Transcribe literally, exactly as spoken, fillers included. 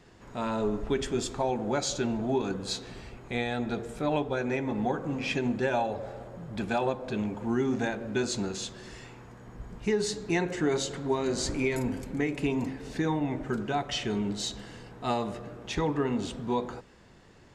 uh, which was called Weston Woods. And a fellow by the name of Morton Schindel developed and grew that business. His interest was in making film productions of children's book